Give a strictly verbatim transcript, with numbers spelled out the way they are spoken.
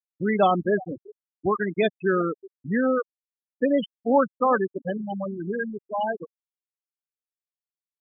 Read on Business. We're going to get your year finished or started, depending on when you're hearing this live.